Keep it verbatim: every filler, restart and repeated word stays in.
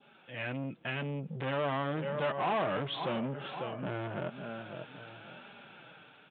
And and there are there are some some uh,